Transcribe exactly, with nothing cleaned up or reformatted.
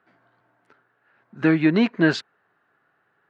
Their uniqueness